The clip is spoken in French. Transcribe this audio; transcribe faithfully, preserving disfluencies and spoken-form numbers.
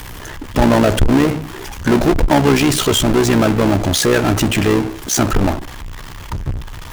Pendant la tournée, le groupe enregistre son deuxième album en concert intitulé simplement.